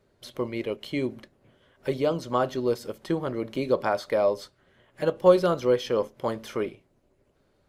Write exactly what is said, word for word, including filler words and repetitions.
per meter cubed, a Young's modulus of two hundred gigapascals, and a Poisson's ratio of zero point three.